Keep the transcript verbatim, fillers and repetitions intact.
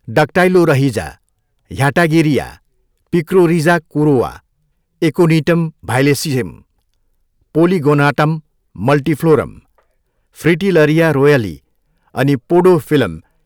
डक्टाइलोरहिजा, ह्याटागिरिया, Picrorhiza कुरोआ, aconitum भाइलेसियम, पोलिगोनाटम multiflorum, fritillaria रोयली अनि पोडोफिलम